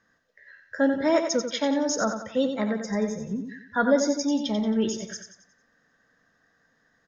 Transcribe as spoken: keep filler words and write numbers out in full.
Compared to channels of paid advertising, publicity generates exposure